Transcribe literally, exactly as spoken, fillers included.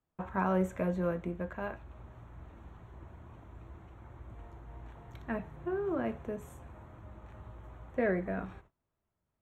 I'll probably schedule a diva cut. I feel like this, there we go.